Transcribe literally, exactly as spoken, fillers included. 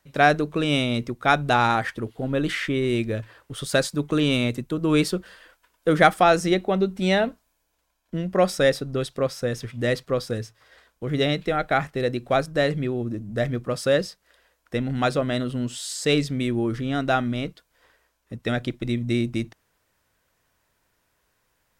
entrada do cliente, o cadastro, como ele chega, o sucesso do cliente, tudo isso eu já fazia quando tinha um processo, dois processos, dez processos. Hoje a gente tem uma carteira de quase dez mil, dez mil processos, temos mais ou menos uns seis mil hoje em andamento, a gente tem uma equipe de... de, de...